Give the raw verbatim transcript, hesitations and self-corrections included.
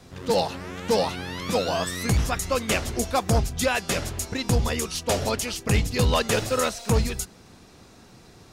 Кто? Кто? Кто? Сыца, кто нет? У кого диабет? Придумают, что хочешь, предела нет. Раскроют